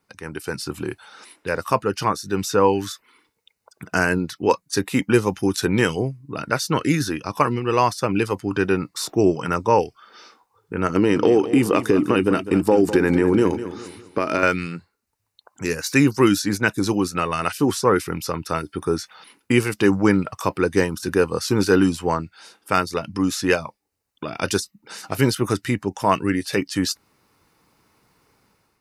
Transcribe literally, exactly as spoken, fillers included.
game defensively. They had a couple of chances themselves, and what to keep Liverpool to nil, like that's not easy. I can't remember the last time Liverpool didn't score in a goal. You know what I mean? Or even okay, not even involved in a nil-nil. But um, yeah, Steve Bruce, his neck is always in the line. I feel sorry for him sometimes because even if they win a couple of games together, as soon as they lose one, fans like Brucey out. Like I just, I think it's because people can't really take two.